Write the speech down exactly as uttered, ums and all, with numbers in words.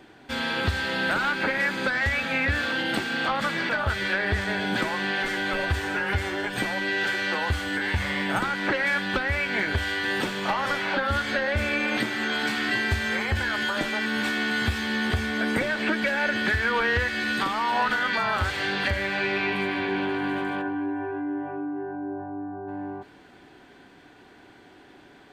I can't bang you on a Sunday. I can't bang you on a Sunday. Amen, brother. I guess we gotta do it on a Monday.